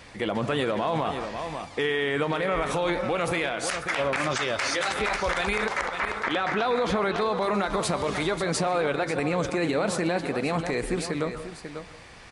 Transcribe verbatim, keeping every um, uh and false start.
Que la montaña de Mahoma. Eh, don Mariano Rajoy, buenos días. Hola, buenos días. Gracias por venir. Le aplaudo sobre todo por una cosa, porque yo pensaba de verdad que teníamos que ir a llevárselas, que teníamos que decírselo.